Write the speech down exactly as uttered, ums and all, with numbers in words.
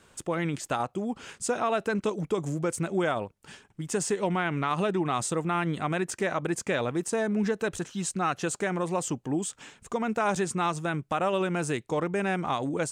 Spojených států se ale tento útok vůbec neujal. Více si o mém náhledu na srovnání americké a britské levice můžete přečíst na Českém rozhlasu Plus v komentáři s názvem Paralely mezi Corbynem a U S